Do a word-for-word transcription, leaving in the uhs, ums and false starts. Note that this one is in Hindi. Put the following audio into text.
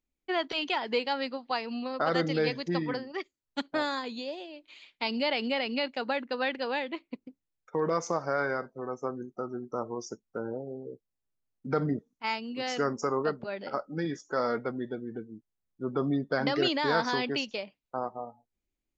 रहते हैं क्या? देखा मेरे को पाई- म- पता अरे चल गया कुछ नहीं। कपड़ों से। हाँ ये hanger hanger hanger, cupboard cupboard cupboard. थोड़ा सा है यार, थोड़ा सा मिलता जुलता हो सकता है। डमी। इसका हैंगर आंसर होगा। कपबोर्ड है। हाँ, नहीं, इसका डमी डमी डमी, जो डमी पहन के डमी ना, रखते हैं हाँ शोकेस। ठीक है। हाँ हाँ।